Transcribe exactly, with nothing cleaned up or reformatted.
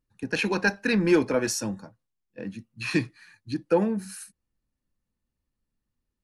que até chegou até a tremer o travessão, cara. É, de, de, de tão